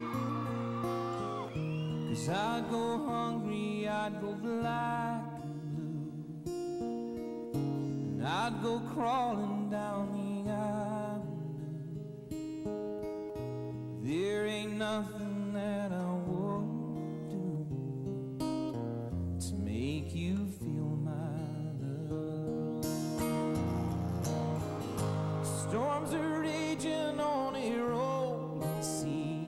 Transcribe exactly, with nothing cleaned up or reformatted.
'Cause I'd go hungry, I'd go black and blue, and I'd go crawling down the avenue. There ain't nothing that I won't do to make you feel my love. Storms are raging on a rolling sea,